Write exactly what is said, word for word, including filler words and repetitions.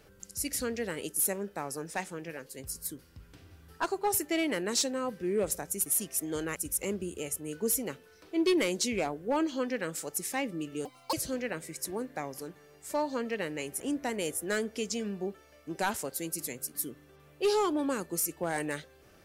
six hundred eighty-seven thousand five hundred twenty-two. Akụkọ sitere na National Bureau of Statistics nọ na N B S na-egosi na ndị Nigeria one hundred forty-five million eight hundred fifty-one thousand four hundred ninety ịntanetị na nkeji mbụ nke afọ twenty twenty-two. Ihe ọmụma gosikwara na